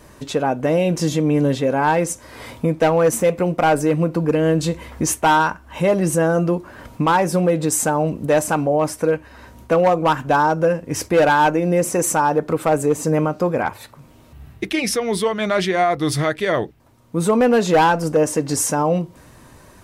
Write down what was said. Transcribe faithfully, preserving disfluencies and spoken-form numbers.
de Tiradentes, de Minas Gerais. Então é sempre um prazer muito grande estar realizando mais uma edição dessa mostra tão aguardada, esperada e necessária para o fazer cinematográfico. E quem são os homenageados, Raquel? Os homenageados dessa edição